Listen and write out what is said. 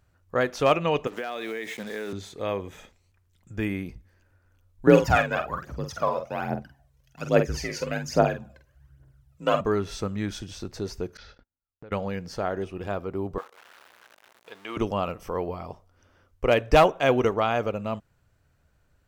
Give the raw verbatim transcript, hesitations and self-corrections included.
Right. So I don't know what the valuation is of the real-time network. Let's call it that. I'd like to see some inside numbers, some usage statistics that only insiders would have at Uber and noodle on it for a while. But I doubt I would arrive at a number